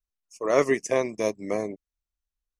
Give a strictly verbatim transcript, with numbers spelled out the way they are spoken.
For every ten dead men,